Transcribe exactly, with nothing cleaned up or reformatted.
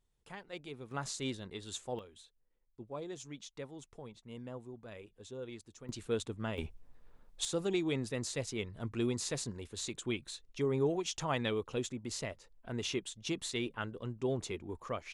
Account they give of last season is as follows. The whalers reached Devil's Point near Melville Bay as early as the twenty-first of May. Southerly winds then set in and blew incessantly for six weeks, during all which time they were closely beset, and the ships Gypsy and Undaunted were crushed.